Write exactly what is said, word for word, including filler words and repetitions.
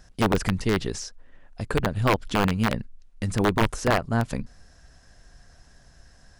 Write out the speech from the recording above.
It was contagious. I could not help joining in, and so we both sat laughing.